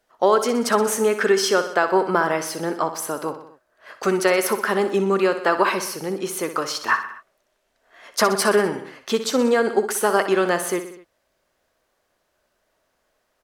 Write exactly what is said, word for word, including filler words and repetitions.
어진 정승의 그릇이었다고 말할 수는 없어도 군자에 속하는 인물이었다고 할 수는 있을 것이다. 정철은 기충년 옥사가 일어났을